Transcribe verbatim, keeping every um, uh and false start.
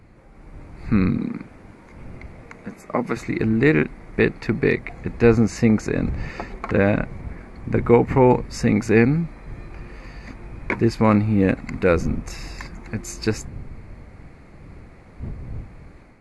Hmm. It's obviously a little bit too big. It doesn't sink in. The the GoPro sinks in. This one here doesn't. It's just